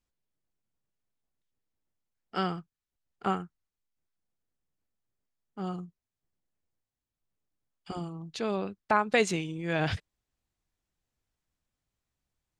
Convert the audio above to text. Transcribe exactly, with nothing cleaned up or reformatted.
嗯嗯嗯嗯，就当背景音乐。